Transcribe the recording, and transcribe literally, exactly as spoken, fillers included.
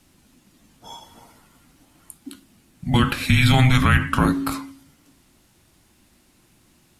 But he's on the right track.